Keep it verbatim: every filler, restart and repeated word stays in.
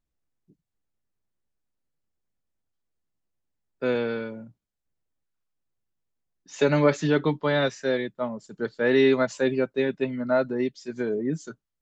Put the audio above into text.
É, você não gosta de acompanhar a série, então? Você prefere uma série que já tenha terminado aí pra você ver isso?